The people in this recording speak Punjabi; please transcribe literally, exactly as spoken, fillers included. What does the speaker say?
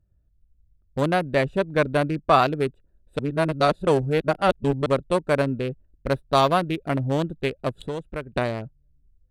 ਉਨ੍ਹਾਂ ਦਹਿਸ਼ਤਗਰਦਾਂ ਦੀ ਭਾਲ ਵਿੱਚ ਸੰਵਿਧਾਨ ਦਾ ਧਰੋਹੇ ਦਾ ਦੁਰਵਰਤੋਂ ਕਰਨ ਦੇ ਪ੍ਰਸਤਾਵਾਂ ਦੀ ਅਣਹੋਂਦ ਤੇ ਅਫ਼ਸੋਸ ਪ੍ਰਗਟਾਇਆ।